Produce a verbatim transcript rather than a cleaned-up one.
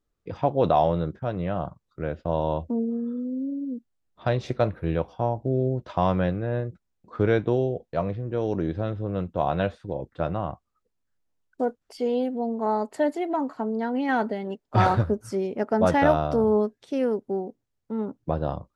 하고 나오는 편이야. 그래서 음, 한 시간 근력하고 다음에는 그래도 양심적으로 유산소는 또 안 할 수가 없잖아. 그렇지. 뭔가 체지방 감량해야 되니까, 그지? 약간 맞아. 체력도 키우고, 응, 맞아.